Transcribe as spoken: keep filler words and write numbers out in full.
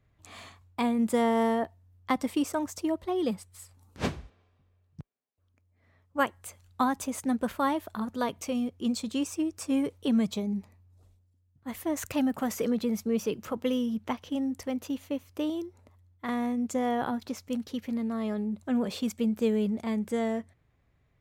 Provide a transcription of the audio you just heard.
and uh, add a few songs to your playlists. Right, artist number five, I'd like to introduce you to Imogen. I first came across Imogen's music probably back in twenty fifteen, and uh, I've just been keeping an eye on, on what she's been doing, and uh,